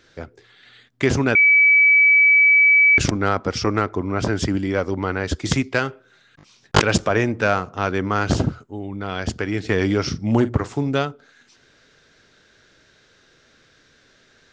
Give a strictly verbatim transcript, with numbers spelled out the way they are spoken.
¿Qué es una? Es una persona con una sensibilidad humana exquisita, transparenta además una experiencia de Dios muy profunda,